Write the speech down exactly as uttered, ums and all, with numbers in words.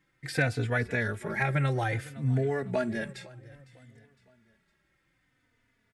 Success is right there for having a life more abundant.